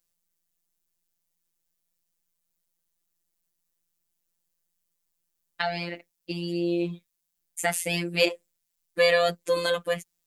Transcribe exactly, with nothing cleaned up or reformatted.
A ver, y se hace ve, pero tú no lo puedes.